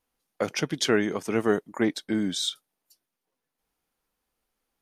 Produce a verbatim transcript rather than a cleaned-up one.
A tributary of the river Great Ouse.